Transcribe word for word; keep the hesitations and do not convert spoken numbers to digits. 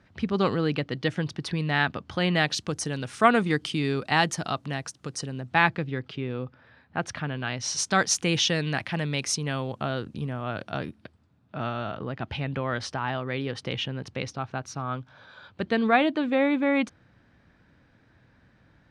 People don't really get the difference between that, but play next puts it in the front of your cue. Add to up next puts it in the back of your cue. That's kind of nice. Start station, that kind of makes, you know, a, you know, a, a, a like a Pandora style radio station that's based off that song. But then right at the very, very